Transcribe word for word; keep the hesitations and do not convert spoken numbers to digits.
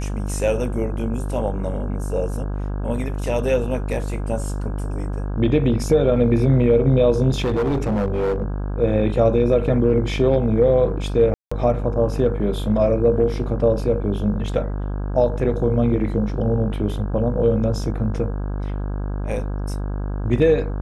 Şu bilgisayarda gördüğümüzü tamamlamamız lazım. Ama gidip kağıda yazmak gerçekten sıkıntılıydı. Bir de bilgisayar hani bizim yarım yazdığımız şeyleri de tamamlıyor. Ee, kağıda yazarken böyle bir şey olmuyor. İşte harf hatası yapıyorsun, arada boşluk hatası yapıyorsun. İşte alt tere koyman gerekiyormuş, onu unutuyorsun falan. O yönden sıkıntı. Evet. Bir de